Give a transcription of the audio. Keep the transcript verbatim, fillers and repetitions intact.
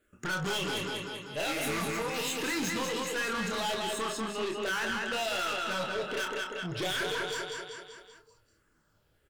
para dono. Os três donos saíram de lá de sócio minoritário para comprar o Diário.